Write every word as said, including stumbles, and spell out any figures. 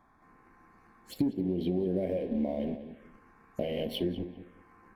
Stupid was the word I had in mind, I answered.